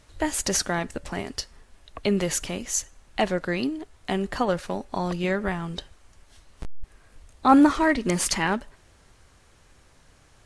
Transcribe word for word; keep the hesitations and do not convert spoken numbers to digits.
best describe the plant. In this case, evergreen and colorful all year round. On the Hardiness tab,